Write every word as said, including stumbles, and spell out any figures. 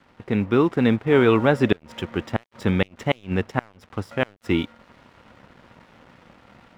Can built an imperial residence to protect and maintain the town's prosperity.